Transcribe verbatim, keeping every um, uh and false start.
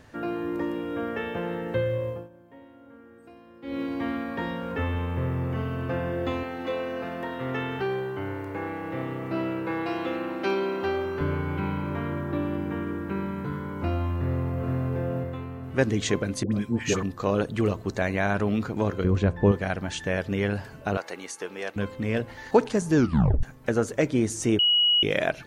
Vendégségben című műsorunkkal Gyulak után járunk, Varga József polgármesternél, állattenyésztő mérnöknél. Hogy kezdődött ez az egész szép karrier?